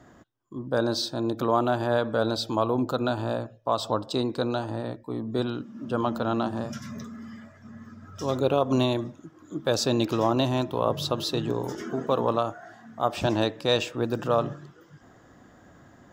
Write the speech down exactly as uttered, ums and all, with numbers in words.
Balance निकलवाना है, balance मालूम करना है, पासवर्ड चेंज करना है, कोई बिल जमा कराना है। तो अगर आपने पैसे निकलवाने हैं तो आप सबसे जो ऊपर वाला ऑप्शन है कैश विदड्रॉल,